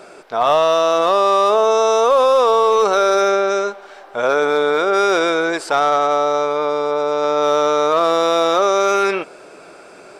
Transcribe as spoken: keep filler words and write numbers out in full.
San